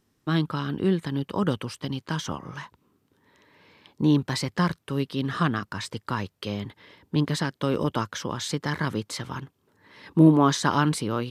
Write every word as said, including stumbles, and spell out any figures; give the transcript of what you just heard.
vainkaan yltänyt odotusteni tasolle. Niinpä se tarttuikin hanakasti kaikkeen, minkä saattoi otaksua sitä ravitsevan, muun muassa ansioihin,